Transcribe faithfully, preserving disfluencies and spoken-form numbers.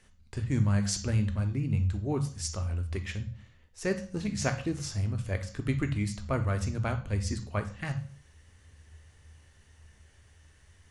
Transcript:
to whom I explained my leaning towards this style of diction, said that exactly the same effect could be produced by writing about places quite happy.